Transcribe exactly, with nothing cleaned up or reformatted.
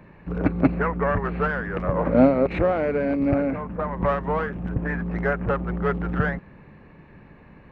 Kilgore was there, you know. Uh, that's right, and... Uh, I told some of our boys to see that you got something good to drink.